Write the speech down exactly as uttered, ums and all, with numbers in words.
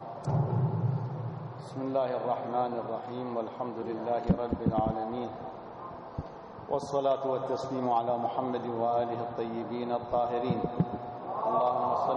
بسم الله الرحمن الرحيم والحمد لله رب العالمين والصلاة والتسليم على محمد وآله الطيبين الطاهرين اللهم صل